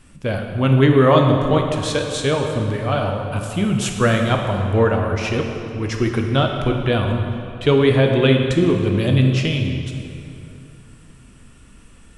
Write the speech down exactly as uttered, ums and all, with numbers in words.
that when we were on the point to set sail from the isle, a feud sprang up on board our ship, which we could not put down till we had laid two of the men in chains.